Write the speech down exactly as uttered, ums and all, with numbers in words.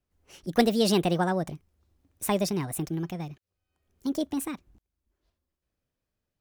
E quando havia gente era igual à outra. Saio da janela, sento-me numa cadeira. Em que hei de pensar?